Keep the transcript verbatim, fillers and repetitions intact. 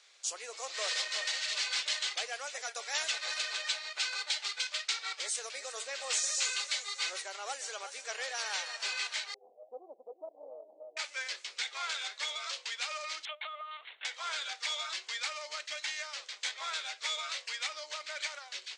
Sonido Cóndor. Baila anual, deja tocar. Ese domingo nos vemos en los carnavales de la Martín Carrera. Cuidado, guachonía, te coge la escoba, cuidado, guamerrara.